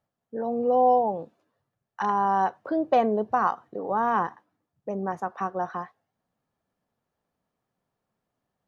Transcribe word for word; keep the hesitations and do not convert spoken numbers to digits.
โล่ง ๆ อ่า เพิ่งเป็นหรือเปล่า? หรือว่าเป็นมาสักพักแล้วคะ?